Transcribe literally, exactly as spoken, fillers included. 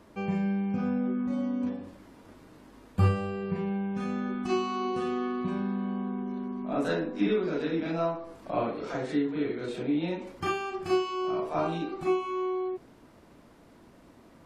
啊，在第六个小节里面呢，啊，还是会有一个旋律音，啊，发力。